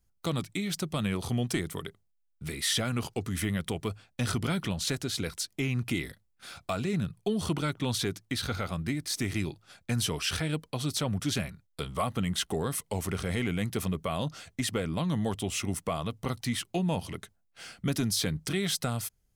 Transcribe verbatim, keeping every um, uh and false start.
kan het eerste paneel gemonteerd worden. Wees zuinig op uw vingertoppen en gebruik lancetten slechts één keer. Alleen een ongebruikt lancet is gegarandeerd steriel en zo scherp als het zou moeten zijn. Een wapeningskorf over de gehele lengte van de paal is bij lange mortelschroefpalen praktisch onmogelijk. Met een centreerstaaf